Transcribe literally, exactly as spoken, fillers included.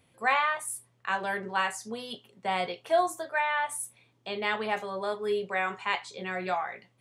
grass. I learned last week that it kills the grass, and now we have a lovely brown patch in our yard.